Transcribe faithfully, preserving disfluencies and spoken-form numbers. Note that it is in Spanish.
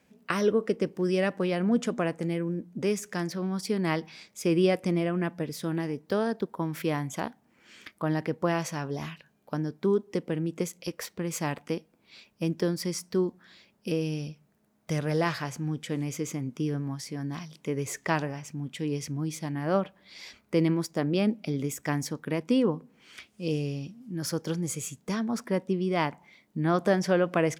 Algo que te pudiera apoyar mucho para tener un descanso emocional sería tener a una persona de toda tu confianza con la que puedas hablar. Cuando tú te permites expresarte, entonces tú eh, te relajas mucho en ese sentido emocional, te descargas mucho y es muy sanador. Tenemos también el descanso creativo. Eh, nosotros necesitamos creatividad, no tan solo para escribir